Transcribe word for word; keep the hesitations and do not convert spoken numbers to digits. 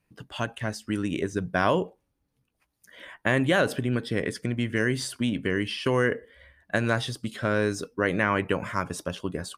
the podcast really is about. And yeah, that's pretty much it. It's going to be very sweet, very short. And that's just because right now I don't have a special guest